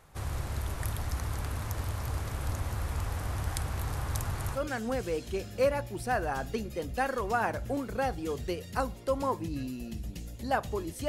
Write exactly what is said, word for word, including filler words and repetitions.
Zona nueve, que era acusada de intentar robar un radio de automóvil. La policía